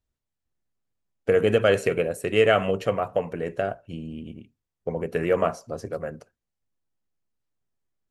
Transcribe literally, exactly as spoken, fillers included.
Pero ¿qué te pareció? Que la serie era mucho más completa y como que te dio más, básicamente.